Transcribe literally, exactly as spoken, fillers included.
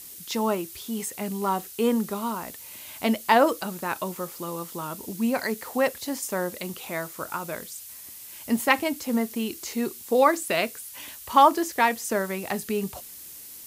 joy, peace, and love in God. And out of that overflow of love, we are equipped to serve and care for others. In Second Timothy four six, Paul describes serving as being